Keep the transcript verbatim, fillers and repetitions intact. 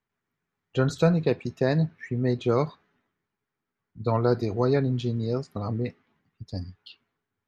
Johnston est capitaine, puis major dans la des Royal Engineers dans l'armée britannique.